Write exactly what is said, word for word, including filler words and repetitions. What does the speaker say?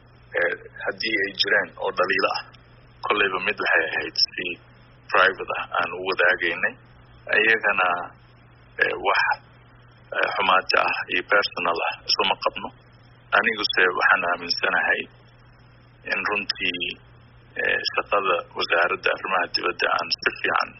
haddii ay jiraan oo dhaliilo ah kollayba mid waxay ahayd si private ah aan u wadaagaynay ayagana wax xumaata ah iyo personal ah isuma qabno anigu se waxaan aaminsanahay in runtii shaqada wasaaradda arrimaha dibadda aan si fiican